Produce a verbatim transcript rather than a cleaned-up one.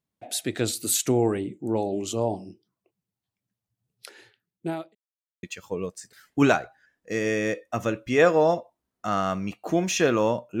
because the story rolls on. Now, שיכול להוציא. אולי. אבל פיירו, המיקום שלו